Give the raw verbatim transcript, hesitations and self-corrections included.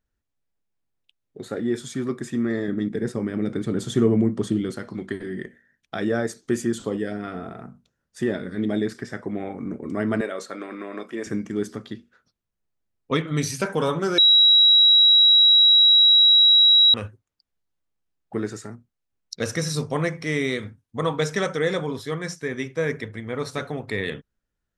O sea, y eso sí es lo que sí me, me interesa o me llama la atención. Eso sí lo veo muy posible. O sea, como que haya especies o haya, sí, animales que sea como, no, no hay manera. O sea, no, no, no tiene sentido esto aquí. Oye, me hiciste acordarme de... ¿Cuál es esa? Es que se supone que, bueno, ves que la teoría de la evolución este, dicta de que primero está como que